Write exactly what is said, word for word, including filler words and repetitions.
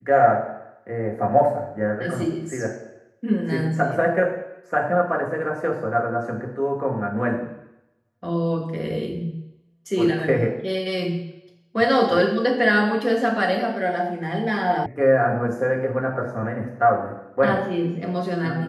ya eh, famosa, ya Así reconocida. es. Mm, Sí, sa- Nancy. ¿sabes qué? ¿Sabes qué me parece gracioso? La relación que tuvo con Anuel. Ok. Sí, la verdad es Porque que, bueno, todo el mundo esperaba mucho de esa pareja, pero a la final nada. es que Anuel se ve que es una persona inestable. Bueno, Así es, emocionalmente.